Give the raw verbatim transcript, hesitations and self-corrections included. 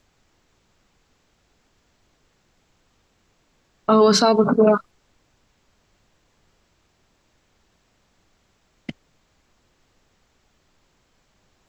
هو صعب بصراحة.